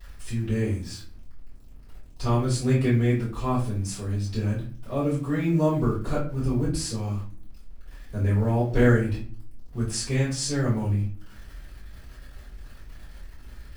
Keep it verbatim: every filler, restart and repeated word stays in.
few days. Thomas Lincoln made the coffins for his dead out of green lumber cut with a whipsaw, and they were all buried with scant ceremony.